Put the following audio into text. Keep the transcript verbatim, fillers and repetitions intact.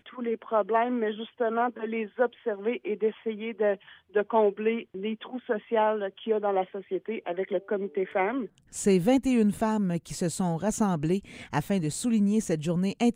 tous les problèmes, mais justement de les observer et d'essayer de, de combler les trous sociaux qu'il y a dans la société avec le comité femmes. C'est vingt et une femmes qui se sont rassemblées afin de souligner cette journée internationale